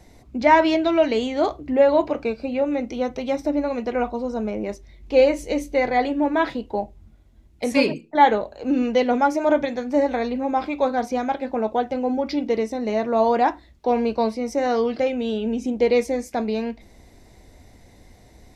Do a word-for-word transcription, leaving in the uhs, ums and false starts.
ya habiéndolo leído, luego, porque yo mentí, ya, te, ya estás viendo comentar las cosas a medias, que es este realismo mágico. Entonces, Sí, claro, mm, de los máximos representantes del realismo mágico es García Márquez, con lo cual tengo mucho interés en leerlo ahora, con mi conciencia de adulta y mi- mis intereses también